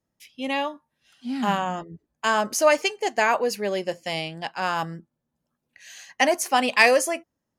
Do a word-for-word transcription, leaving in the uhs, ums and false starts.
you know? Yeah. Um, um, so I think that that was really the thing. Um, and it's funny. I was like,